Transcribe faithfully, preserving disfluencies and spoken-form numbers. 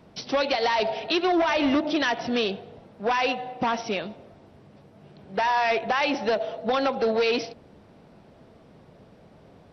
destroy their life, even while looking at me, while passing. That, that is the, one of the ways